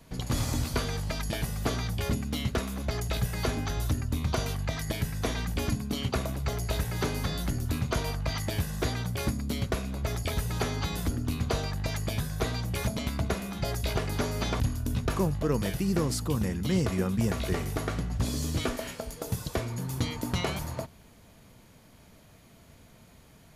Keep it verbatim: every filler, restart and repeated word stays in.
Comprometidos con el medio ambiente.